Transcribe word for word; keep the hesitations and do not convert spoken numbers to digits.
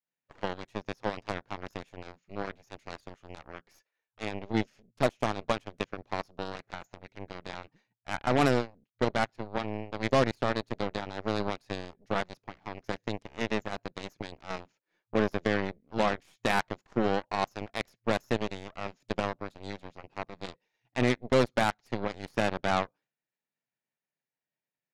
uh, which is this whole entire conversation of more decentralized social networks. And we've touched on a bunch of different possible like, paths that we can go down. Uh, I want to go back to one that we've already started to go down. I really want to drive this point home because I think it is at the basement of what is a very large stack of cool, awesome expressivity of developers and users on top of it. And it goes back to what you said about